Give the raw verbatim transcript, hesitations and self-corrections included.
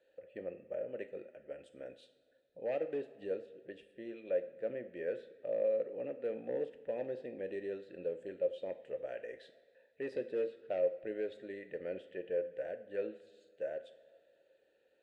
human biomedical advancements. Water-based gels, which feel like gummy bears, are one of the most promising materials in the field of soft robotics. Researchers have previously demonstrated that gels that